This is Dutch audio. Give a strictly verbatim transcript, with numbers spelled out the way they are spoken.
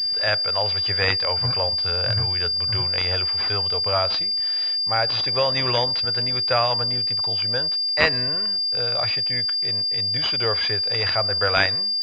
de app en alles wat je weet over klanten en hoe je dat moet doen en je hele fulfillment operatie. Maar het is natuurlijk wel een nieuw land met een nieuwe taal, met een nieuw type consument. En uh, als je natuurlijk in, in Düsseldorf zit en je gaat naar Berlijn,